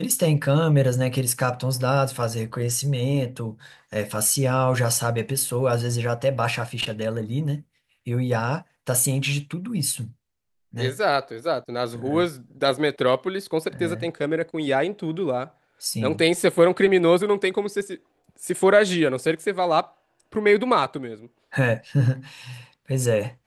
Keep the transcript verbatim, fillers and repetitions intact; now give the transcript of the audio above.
Eles têm câmeras, né, que eles captam os dados, fazem reconhecimento, é, facial, já sabe a pessoa, às vezes já até baixa a ficha dela ali, né? E o I A tá ciente de tudo isso, né? Exato, exato. Nas ruas das metrópoles, com certeza É, tem câmera com I A em tudo lá. Não sim. tem, se você for um criminoso, não tem como você se, se foragir, a não ser que você vá lá pro meio do mato mesmo. É. Pois é.